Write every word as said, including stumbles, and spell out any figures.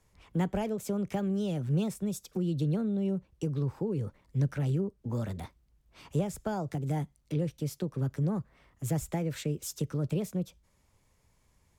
Направился он ко мне в местность уединенную и глухую на краю города. Я спал, когда легкий стук в окно, заставивший стекло треснуть,